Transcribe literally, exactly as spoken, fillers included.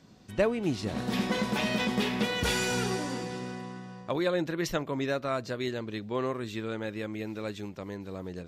deu i mitja. Avui a l'entrevista hem convidat a Xavier Llambrich Bono, regidor de Medi Ambient de l'Ajuntament de l'Ametlla